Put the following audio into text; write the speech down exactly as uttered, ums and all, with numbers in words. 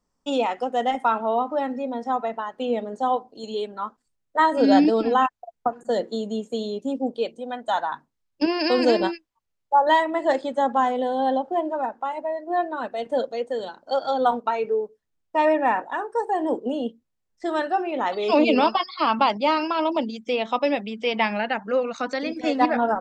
ตี้อ่ะก็จะได้ฟังเพราะว่าเพื่อนที่มันชอบไปปาร์ตี้อะมันชอบ อี ดี เอ็ม เอ็มเนาะล่าอืสุดอะโดนลามกไปคอนเสิร์ต อี ดี ซี ที่ภูเก็ตที่มันจัดอะอืมอืมอืมคอนเสิร์ตนะตอนแรกไม่เคยคิดจะไปเลยแล้วเพื่อนก็แบบไปไปเป็นเพื่อนหน่อยไปเถอะไปเถอะอะเออเออลองไปดูกลายเป็นแบบอ้าวก็สนุกนี่คือมันก็มีหลายเวหนูเห็นว่าทีเนาะมันหาบัตรยากมากแล้วเหมือนดีเจเขาเป็นแบบดีเจดังระดับโลกแล้วเขาจะเล่นดีเจเพลงที่แบบดังระดับ